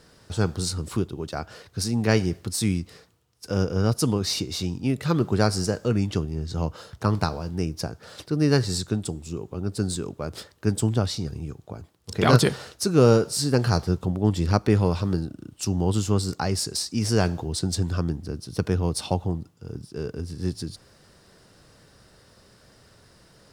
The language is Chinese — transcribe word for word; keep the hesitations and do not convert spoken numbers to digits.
虽然不是很富有的国家，可是应该也不至于呃呃要这么血腥，因为他们的国家只是在二零一九年的时候刚打完内战，这个内战其实跟种族有关、跟政治有关、跟宗教信仰也有关。Okay, 了解。这个斯里兰卡的恐怖攻击，它背后他们主谋是说是 ISIS 伊斯兰国，声称他们在在背后操控呃呃这这。